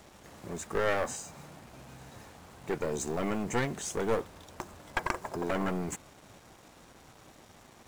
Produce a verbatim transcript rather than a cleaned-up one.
There's grass. Get those lemon drinks. They got lemon